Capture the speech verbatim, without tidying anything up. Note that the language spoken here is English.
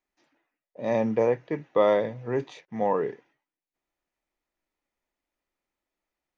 and directed by Rich Morey.